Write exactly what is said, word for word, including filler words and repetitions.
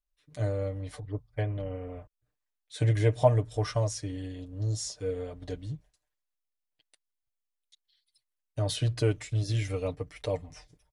Euh, il faut que je prenne. euh, Celui que je vais prendre le prochain, c'est Nice, euh, Abu Dhabi. Et ensuite, euh, Tunisie, je verrai un peu plus tard, je m'en fous.